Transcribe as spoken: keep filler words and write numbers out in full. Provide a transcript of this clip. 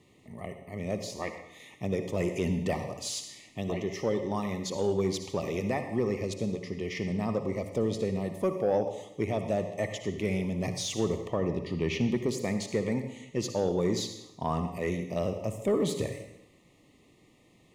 right? I mean, that's like, and they play in Dallas. And the right. Detroit Lions always play. And that really has been the tradition. And now that we have Thursday night football, we have that extra game, and that's sort of part of the tradition because Thanksgiving is always on a, a, a Thursday.